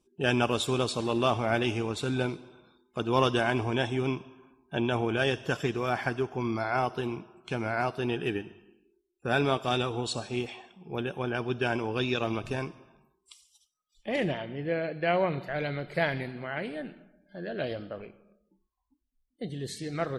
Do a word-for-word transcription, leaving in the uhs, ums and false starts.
لأن الرسول صلى الله عليه وسلم قد ورد عنه نهي أنه لا يتخذ أحدكم معاطن كمعاطن الإبل، فهل ما قاله صحيح ولا بد أن أغير المكان؟ أي نعم، إذا داومت على مكان معين هذا لا ينبغي، اجلس مرة